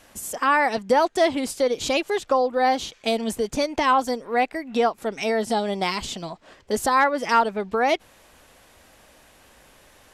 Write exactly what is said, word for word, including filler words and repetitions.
Sire of Delta, who stood at Schaefer's Gold Rush and was the ten thousand record gilt from Arizona National. The sire was out of a bred